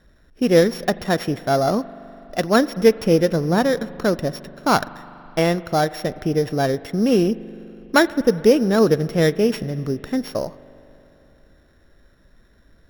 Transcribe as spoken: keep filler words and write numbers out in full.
Peters, a touchy fellow, at once dictated a letter of protest to Clark, and Clark sent Peters' letter to me, marked with a big note of interrogation in blue pencil.